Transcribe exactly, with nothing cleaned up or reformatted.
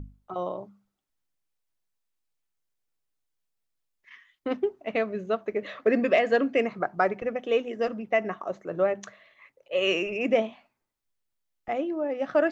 اه. ايوه بالظبط كده، وبعدين بيبقى هزارهم تنح بقى، بعد كده بتلاقي الهزار بيتنح اصلا اللي هو ايه ده. ايوه يا خراشي.